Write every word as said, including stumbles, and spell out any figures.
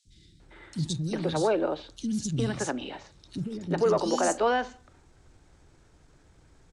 y a tus abuelos y a nuestras amigas. Las vuelvo a convocar a todas